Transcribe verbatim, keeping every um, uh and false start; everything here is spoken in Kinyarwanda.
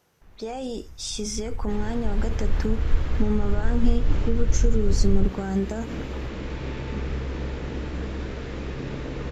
byayishyize ku mwanya wa gatatu mu mabanki y'ubucuruzi mu Rwanda